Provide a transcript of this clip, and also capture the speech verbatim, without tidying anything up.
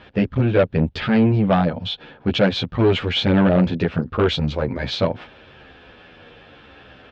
They put it up in tiny vials, which I suppose were sent around to different persons like myself.